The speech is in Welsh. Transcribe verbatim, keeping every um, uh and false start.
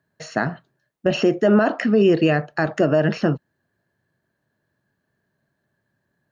nesaf, felly dyma'r cyfeiriad ar gyfer y llyfr.